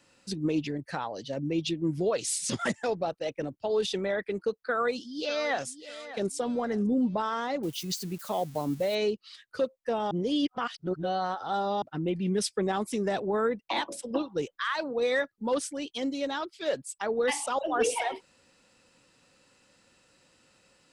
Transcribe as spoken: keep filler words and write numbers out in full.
was a major in college. I majored in voice, so I know about that. Can a Polish American cook curry? Yes. Oh, yeah. Can someone in Mumbai, which used to be called Bombay, cook uh, uh, I may be mispronouncing that word. Absolutely. I wear mostly Indian outfits. I wear salwar set.